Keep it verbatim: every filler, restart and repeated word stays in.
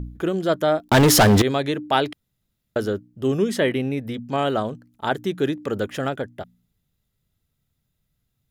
कार्यक्रम जाता आनी सांजे मागीर पालखी वाजत दोनूय सायडींनी दिपमाळ लावन आरती करीत प्रदक्षिणा काडटा.